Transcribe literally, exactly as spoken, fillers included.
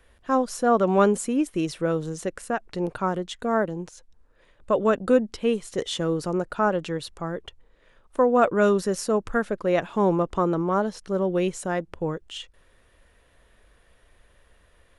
How seldom one sees these roses except in cottage gardens. But what good taste it shows on the cottager's part, for what rose is so perfectly at home upon the modest little wayside porch?